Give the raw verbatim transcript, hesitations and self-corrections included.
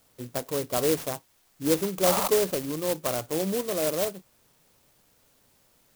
el taco de cabeza. Y es un clásico desayuno para todo el mundo, la verdad.